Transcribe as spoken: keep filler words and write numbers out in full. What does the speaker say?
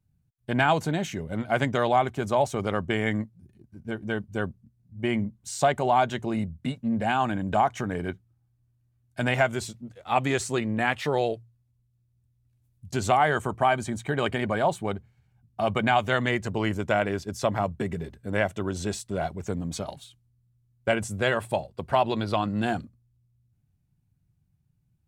And now it's an issue. And I think there are a lot of kids also that are being, they're, they're, they're being psychologically beaten down and indoctrinated. And they have this obviously natural desire for privacy and security like anybody else would. Uh, but now they're made to believe that that is, it's somehow bigoted. And they have to resist that within themselves. That it's their fault. The problem is on them.